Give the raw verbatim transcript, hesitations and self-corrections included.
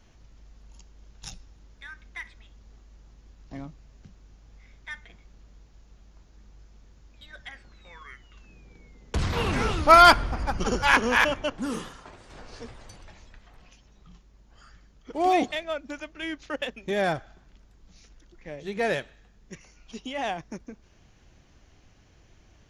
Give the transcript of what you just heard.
Don't touch me. Hang on. Stop it. You ask for it. Wait, hang on, there's a blueprint. Yeah. Okay. Did you get it? Yeah.